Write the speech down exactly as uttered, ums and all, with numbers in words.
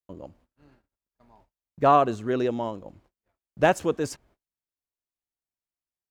among them. God is really among them. That's what this